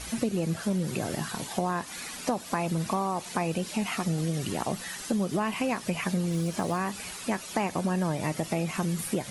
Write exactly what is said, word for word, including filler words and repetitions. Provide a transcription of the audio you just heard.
ต้องไปเรียนเพิ่มอย่างเดียวเลยค่ะเพราะว่าจบไปมันก็ไปได้แค่ทางนี้อย่างเดียวสมมติว่าถ้าอยากไปทางนี้แต่ว่าอยากแตกออกมาหน่อยอาจจะไปทำเสียง